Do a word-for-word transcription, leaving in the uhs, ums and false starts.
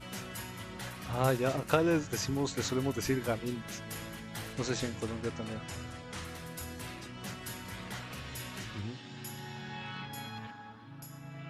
Ah, ya, acá les decimos, les solemos decir gamines. No sé si en Colombia también.